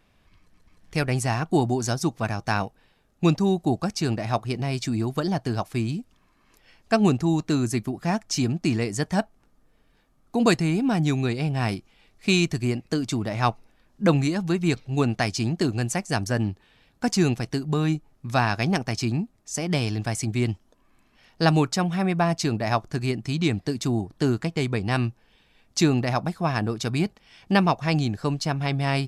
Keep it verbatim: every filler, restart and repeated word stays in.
Theo đánh giá của Bộ Giáo dục và Đào tạo, nguồn thu của các trường đại học hiện nay chủ yếu vẫn là từ học phí. Các nguồn thu từ dịch vụ khác chiếm tỷ lệ rất thấp. Cũng bởi thế mà nhiều người e ngại khi thực hiện tự chủ đại học, đồng nghĩa với việc nguồn tài chính từ ngân sách giảm dần, các trường phải tự bơi và gánh nặng tài chính sẽ đè lên vai sinh viên. Là một trong hai mươi ba trường đại học thực hiện thí điểm tự chủ từ cách đây bảy năm, Trường Đại học Bách khoa Hà Nội cho biết, năm học hai nghìn không trăm hai mươi hai